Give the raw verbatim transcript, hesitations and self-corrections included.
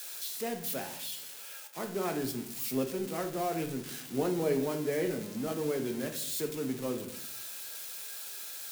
Steadfast. Our God isn't flippant. Our God isn't one way one day and another way the next simply because of